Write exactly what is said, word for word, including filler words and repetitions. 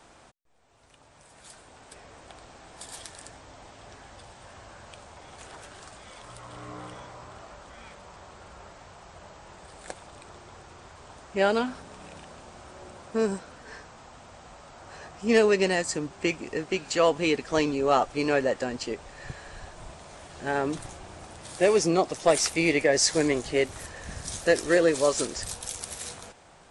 Yana? Uh, you know we're going to have some big, a big job here to clean you up. You know that, don't you? Um, that was not the place for you to go swimming, kid. That really wasn't.